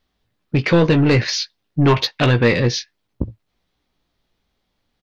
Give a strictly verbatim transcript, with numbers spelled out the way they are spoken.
We call them lifts, not elevators.